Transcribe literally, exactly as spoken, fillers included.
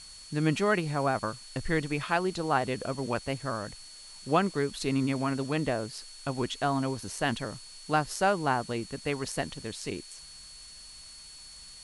The majority, however, appeared to be highly delighted over what they heard. One group, standing near one of the windows, of which Eleanor was the center, laughed so loudly that they were sent to their seats.